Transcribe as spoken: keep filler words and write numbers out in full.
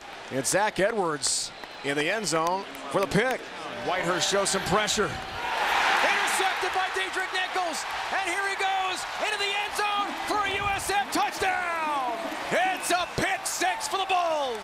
It's Zach Edwards in the end zone for the pick. Whitehurst shows some pressure. Intercepted by Diedrich Nichols, and here he goes into the end zone for a U S F touchdown. It's a pick six for the Bulls.